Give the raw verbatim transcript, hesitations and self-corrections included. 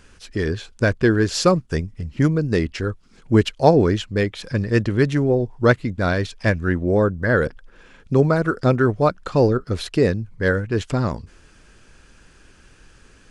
is that there is something in human nature which always makes an individual recognize and reward merit, no matter under what color of skin merit is found.